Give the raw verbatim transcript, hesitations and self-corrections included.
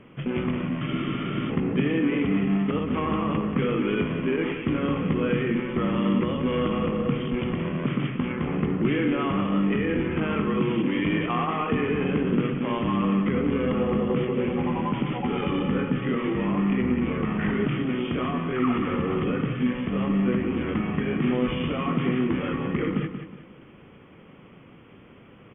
Beneath the apocalyptic snowflakes from above, we're not in peril, we are in a park of love. So let's go walking, go Christmas shopping, so let's do something a bit more shocking. Let's go.